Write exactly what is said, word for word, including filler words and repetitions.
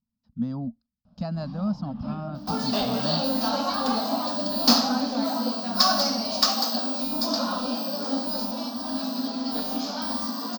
Mais au Canada, si on prend tous les